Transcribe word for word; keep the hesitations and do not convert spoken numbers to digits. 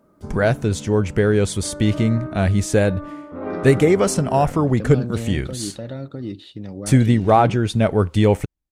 breath as George Barrios was speaking, uh, he said, "They gave us an offer we couldn't refuse." To the Rogers Network deal for